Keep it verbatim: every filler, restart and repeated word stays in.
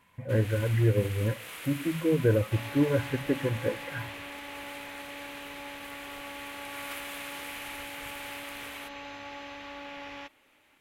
Paesaggio Girone, tipico della pittura settecentesca.